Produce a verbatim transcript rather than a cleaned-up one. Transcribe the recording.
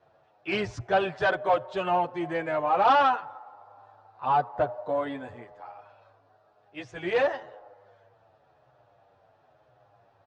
इस कल्चर को चुनौती देने वाला आज तक कोई नहीं था। इसलिए